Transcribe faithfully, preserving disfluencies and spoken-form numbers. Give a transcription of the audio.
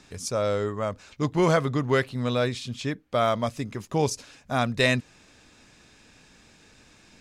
So, um, look, we'll have a good working relationship. Um, I think, of course, um, Dan...